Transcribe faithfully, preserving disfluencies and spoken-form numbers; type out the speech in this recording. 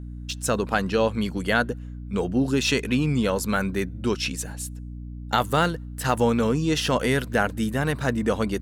هشتصد و پنجاه میگوید نبوغ شعری نیازمند دو چیز است. اول، توانایی شاعر در دیدن پدیده‌های